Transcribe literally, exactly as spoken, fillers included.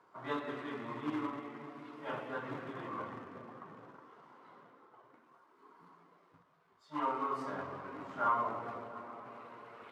abbiate fede in Dio e abbiate fede in me. Signore, non sempre riusciamo